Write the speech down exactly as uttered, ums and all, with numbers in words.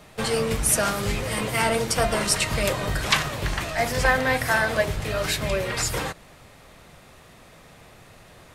Changing some and adding to others to create one car. I designed my car like the ocean waves.